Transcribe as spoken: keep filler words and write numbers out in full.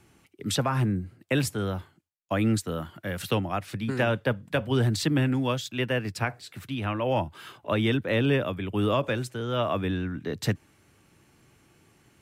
jamen, så var han alle steder og ingen steder, øh, forstår mig ret, fordi mm. der, der, der brød han simpelthen nu også lidt af det taktiske, fordi han vil over og hjælpe alle, og vil rydde op alle steder, og vil tage